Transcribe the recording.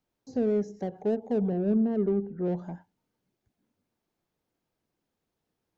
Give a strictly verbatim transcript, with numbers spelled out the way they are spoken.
se destacó como una luz roja.